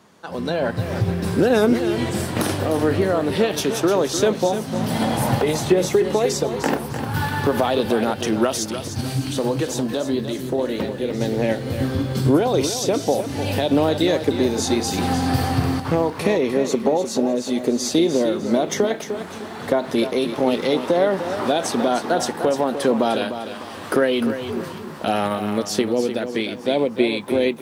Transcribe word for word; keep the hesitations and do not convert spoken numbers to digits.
That one there. Then, over here on the hitch, it's really simple. These just replace them, provided they're not too rusty. So we'll get some W D forty and get them in there. Really simple. Had no idea it could be this easy. Okay, here's the bolts, and as you can see, they're metric. Got the eight point eight there. That's about that's equivalent to about a grade. Um, let's see, what would that be? That would be grade